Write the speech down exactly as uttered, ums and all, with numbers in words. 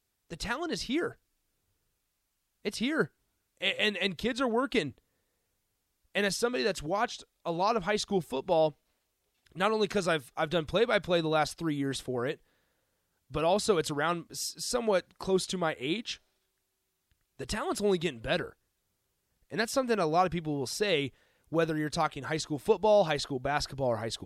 The talent is here. It's here. And, and, and kids are working. And as somebody that's watched a lot of high school football, not only because I've I've done play-by-play the last three years for it, but also it's around somewhat close to my age, the talent's only getting better. And that's something a lot of people will say, whether you're talking high school football, high school basketball, or high school